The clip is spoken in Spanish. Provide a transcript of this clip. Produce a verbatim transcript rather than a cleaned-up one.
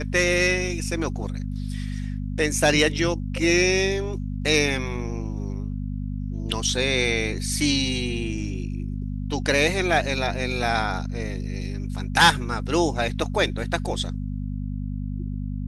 te, se me ocurre? Pensaría yo que, em, no sé, si tú crees en la, en la, en la, eh, en fantasmas, brujas, estos cuentos, estas cosas.